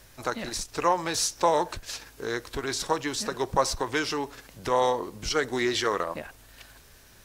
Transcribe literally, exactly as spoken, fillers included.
Taki Nie. stromy stok, który schodził z tego płaskowyżu do brzegu jeziora.